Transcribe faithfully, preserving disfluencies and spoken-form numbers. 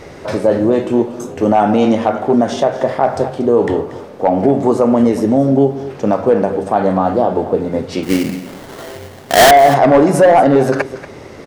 Wachezaji wetu tunaamini hakuna shaka hata kidogo, kwa nguvu za Mwenyezi Mungu tunakwenda kufanya maajabu kwenye mechi hii. Eh, ameuliza inaweza